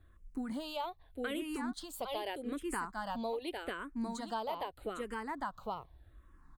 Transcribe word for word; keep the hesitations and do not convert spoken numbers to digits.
पुढे या आणि तुमची सकारात्मकता, मौलिकता जगाला दाखवा. जगाला दाखवा.